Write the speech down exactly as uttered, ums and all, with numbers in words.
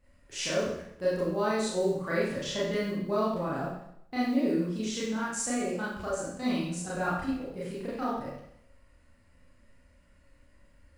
showed that the wise old crayfish had been well brought up and knew he should not say unpleasant things about people if he could help it.